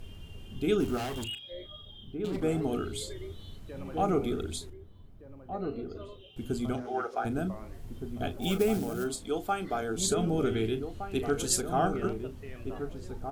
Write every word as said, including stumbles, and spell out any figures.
daily driving, daily Bay Motors, auto dealers, auto dealers. Because you don't know where to find them? At eBay Motors, you'll find buyers so motivated they purchase the car. They purchase the car.